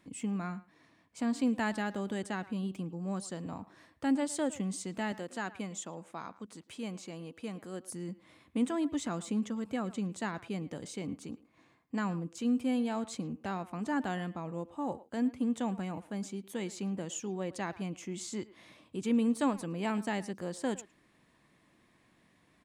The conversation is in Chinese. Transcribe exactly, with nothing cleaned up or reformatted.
讯吗？相信大家都对诈骗议题不陌生哦，但在社群时代的诈骗手法不止骗钱也骗个资，民众一不小心就会掉进诈骗的陷阱。那我们今天邀请到防诈达人保罗 Paul 跟听众朋友分析最新的数位诈骗趋势，以及民众怎么样在这个社群